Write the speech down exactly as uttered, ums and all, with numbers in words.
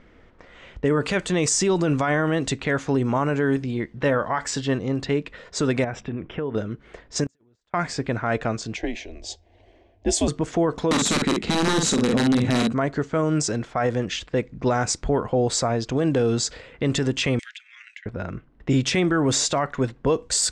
They were kept in a sealed environment to carefully monitor the, their oxygen intake so the gas didn't kill them, since it was toxic in high concentrations. This was before closed-circuit cameras, so they only had microphones and five inch thick glass porthole-sized windows into the chamber to monitor them. The chamber was stocked with books,